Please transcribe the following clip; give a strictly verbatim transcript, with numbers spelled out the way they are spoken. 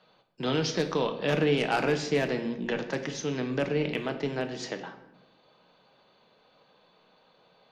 Donostiako herri harresiaren gertakizunen berri ematen ari zela.